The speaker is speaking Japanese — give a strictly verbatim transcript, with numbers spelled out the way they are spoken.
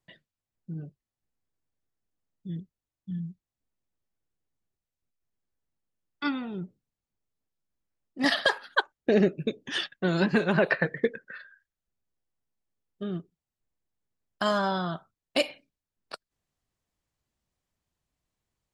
うん、うん、うん。うん。うん、わかる。うん。ああ、え、